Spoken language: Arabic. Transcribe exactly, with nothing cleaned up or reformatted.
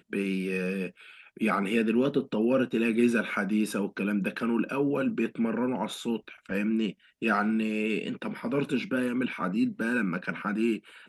بي يعني هي دلوقتي اتطورت الأجهزة الحديثة والكلام ده، كانوا الأول بيتمرنوا على السطح، فاهمني؟ يعني أنت ما حضرتش بقى أيام الحديد بقى لما كان حديد،